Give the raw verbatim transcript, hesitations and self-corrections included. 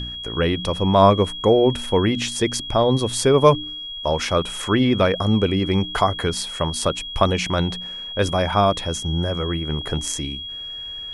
the rate of a mark of gold for each six pounds of silver, thou shalt free thy unbelieving carcass from such punishment as thy heart has never even conceived.